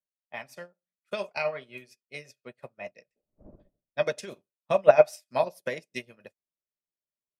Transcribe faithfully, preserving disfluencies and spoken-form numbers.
Answer: twelve hour use is recommended. Number two, Home Lab's small space dehumidifier.